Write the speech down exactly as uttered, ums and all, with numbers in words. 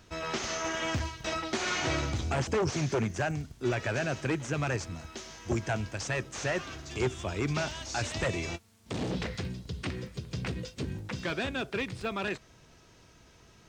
Esteu sintonitzant la cadena tretze Maresme, vuitanta-set set F M Estèreo. Cadena tretze Maresme.